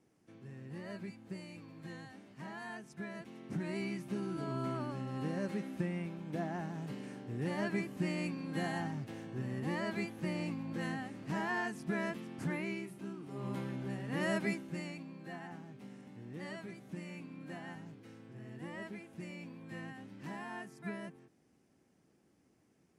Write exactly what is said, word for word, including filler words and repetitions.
Let everything that has breath praise the Lord. Let everything that, let everything that, let everything that has breath praise the Lord. Let everything that, let everything that, let everything that has breath.